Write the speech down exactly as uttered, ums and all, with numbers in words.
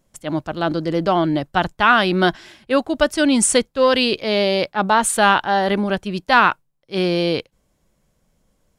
Stiamo parlando delle donne, part-time e occupazioni in settori eh, a bassa eh, remuneratività. E